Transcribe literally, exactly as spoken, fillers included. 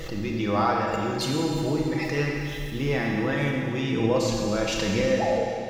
الفيديو على يوتيوب ومحتاج ليه عنوان ووصف وهاشتاجات